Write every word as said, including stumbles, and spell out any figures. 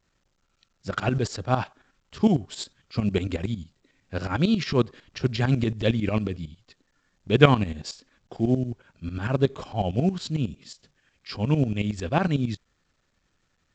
ز قلب سپه طوس چون بنگرید، غمی شد چو جنگ دلیران بدید. بدانست کو مرد کاموس نیست، چون او نیزه ور نیز